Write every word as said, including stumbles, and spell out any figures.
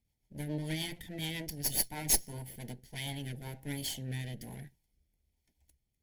The Malaya Command was responsible for the planning of Operation Matador.